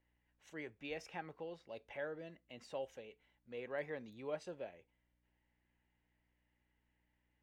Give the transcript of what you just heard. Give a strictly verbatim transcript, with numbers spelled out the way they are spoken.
free of B S chemicals like paraben and sulfate, made right here in the U S of A.